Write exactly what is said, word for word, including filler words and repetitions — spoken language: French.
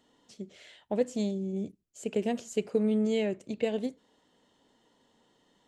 Qui en fait, il c'est quelqu'un qui sait communier, heu, hyper vite